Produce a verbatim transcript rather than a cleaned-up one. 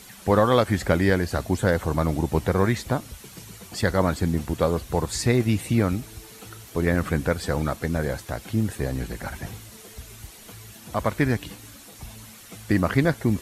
Por ahora la Fiscalía les acusa de formar un grupo terrorista. Si acaban siendo imputados por sedición, podrían enfrentarse a una pena de hasta quince años de cárcel. A partir de aquí, ¿te imaginas que un